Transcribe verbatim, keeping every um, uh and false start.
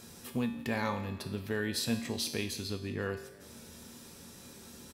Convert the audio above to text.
went down into the very central spaces of the earth.